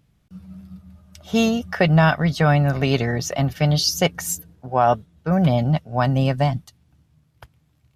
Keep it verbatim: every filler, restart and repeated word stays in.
He could not rejoin the leaders and finished sixth while Boonen won the event.